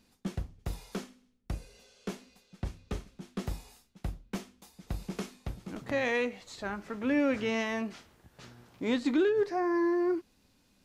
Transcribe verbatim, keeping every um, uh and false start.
Okay, it's time for glue again. It's glue time.